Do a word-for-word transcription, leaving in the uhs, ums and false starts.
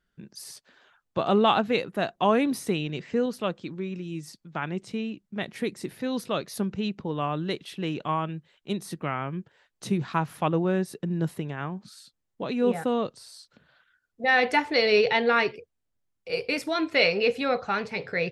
But a lot of it that I'm seeing, it feels like it really is vanity metrics. It feels like some people are literally on Instagram to have followers and nothing else. What are your yeah. thoughts? No, definitely. And like, it's one thing if you're a content creator